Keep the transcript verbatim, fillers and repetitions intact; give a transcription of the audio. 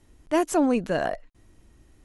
That's only the